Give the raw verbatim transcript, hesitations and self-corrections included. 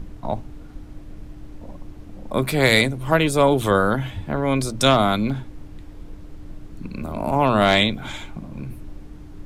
Oh. Okay, the party's over. Everyone's done. Alright.